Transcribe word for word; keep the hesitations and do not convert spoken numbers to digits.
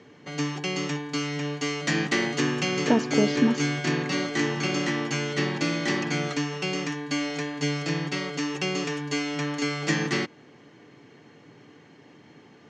Роскосмос.